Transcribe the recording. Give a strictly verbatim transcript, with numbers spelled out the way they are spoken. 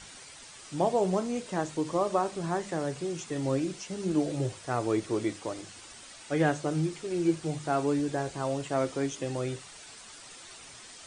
ما به عنوان یک کسب و کار باید تو هر شبکه اجتماعی چه نوع محتوایی تولید کنیم؟ آیا اصلا میتونیم یک محتوایی رو در تمام شبکه‌های اجتماعی